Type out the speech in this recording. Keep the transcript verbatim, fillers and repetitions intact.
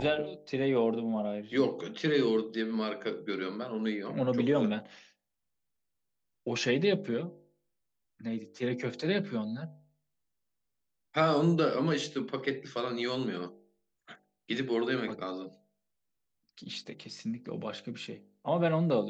Güzel tire yoğurdum var ayrıca. Yok, Tire Yoğurt diye bir marka görüyorum ben. Onu yiyorum. Onu Çok biliyorum güzel. ben. O şey de yapıyor. Neydi? Tire köfte de yapıyor onlar. Ha onu da ama işte paketli falan iyi olmuyor. Gidip orada yemek Bak lazım. işte kesinlikle o başka bir şey. Ama ben onu da alıyorum.